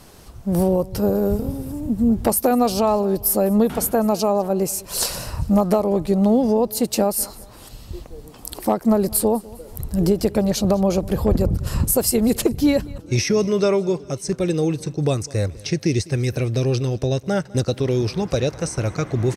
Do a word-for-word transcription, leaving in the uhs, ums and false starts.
Вот. Постоянно жалуются, и мы постоянно жаловались на дороги. Ну вот сейчас факт налицо. Дети, конечно, домой уже приходят совсем не такие. Еще одну дорогу отсыпали на улице Кубанская. четыреста метров дорожного полотна, на которое ушло порядка сорока кубов